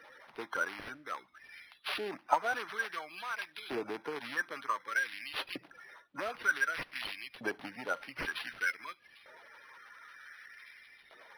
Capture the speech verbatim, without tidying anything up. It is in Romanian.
pe care îi zâmbeau. Și avea nevoie de o mare doză de tărie pentru a părea liniștit. De altfel era sprijinit de privirea fixă și fermă